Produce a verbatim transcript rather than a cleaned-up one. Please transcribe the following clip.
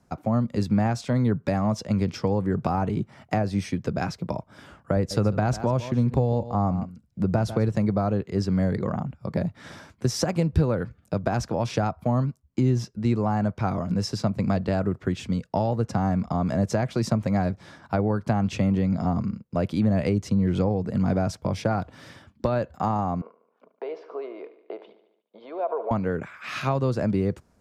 platform is mastering your balance and control of your body as you shoot the basketball, right? right so, so the, the basketball, basketball shooting pole, um, the best way to think about it is a merry-go-round, okay? The second pillar of basketball shot form is the line of power, and this is something my dad would preach to me all the time, um, and it's actually something I've I worked on changing, um, like even at eighteen years old in my basketball shot. But um, basically, if you ever wondered how those N B A